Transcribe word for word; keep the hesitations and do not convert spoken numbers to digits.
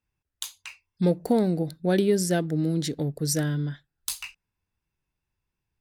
Mu Congo waliyo zzaabu mungi okuzaama.